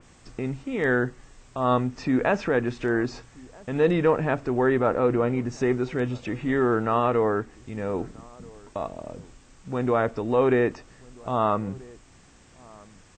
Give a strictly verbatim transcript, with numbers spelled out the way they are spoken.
in here um, to S registers, and then you don't have to worry about, oh, do I need to save this register here or not, or, you know, uh, when do I have to load it? Um,